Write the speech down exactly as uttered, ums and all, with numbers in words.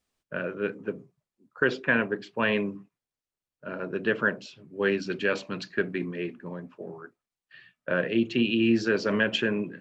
uh, the, the Chris kind of explained uh, the different ways adjustments could be made going forward. Uh, A T Es, as I mentioned,